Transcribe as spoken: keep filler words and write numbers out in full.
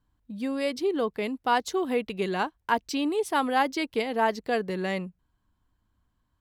Yuezhi लोकनि पाछू हटि गेलाह आ चीनी साम्राज्यकेँ राजकर देलनि।